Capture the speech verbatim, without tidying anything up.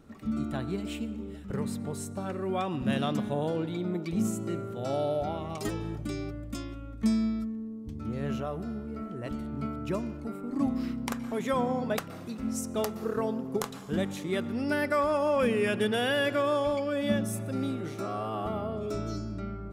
I ta jesień rozpostarła melancholii mglisty woal. Nie żałuję letnich dzionków, róż, poziomek i skowronków, lecz jednego, jedynego jest mi żal.